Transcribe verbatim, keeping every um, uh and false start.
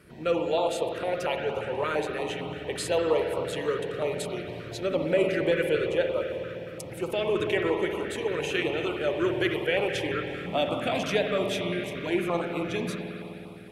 No loss of contact with the horizon as you accelerate from zero to plane speed. It's another major benefit of the JetBoat. If you'll follow me with the camera real quick here too, I want to show you another uh, real big advantage here. Uh, because jet boats use Wave Runner engines,